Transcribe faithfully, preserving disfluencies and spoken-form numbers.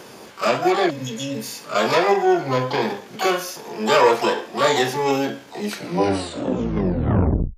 I go there begins. I never go with my parents because that was like nine years old. It's